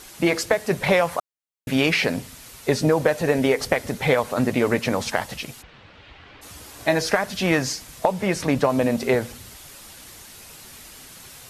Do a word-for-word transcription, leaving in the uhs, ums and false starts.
the expected payoff aviation is no better than the expected payoff under the original strategy. And a strategy is obviously dominant if